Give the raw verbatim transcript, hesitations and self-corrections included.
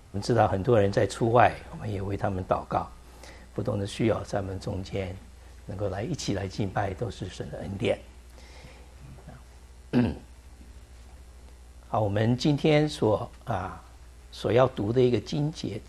我们知道很多人在出外，我们也为他们祷告，不同的需要在我们中间能够来一起来敬拜，都是神的恩典。好，我们今天所啊所要读的一个经节